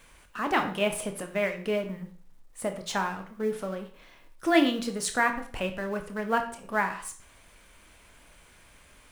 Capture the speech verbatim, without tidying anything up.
"I don't guess hit's a very good un," said the child, ruefully, clinging to the scrap of paper with reluctant grasp.